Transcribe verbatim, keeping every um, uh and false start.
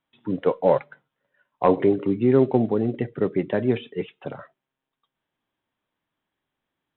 punto org, aunque incluyeron componentes propietarios extra.